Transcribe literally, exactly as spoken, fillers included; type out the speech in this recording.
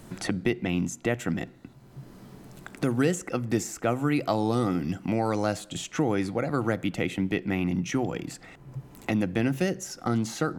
to Bitmain's detriment. The risk of discovery alone more or less destroys whatever reputation Bitmain enjoys, and the benefits uncertain.